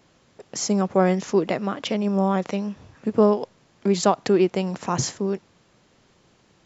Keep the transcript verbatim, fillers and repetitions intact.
Singaporean food that much anymore. I think people resort to eating fast food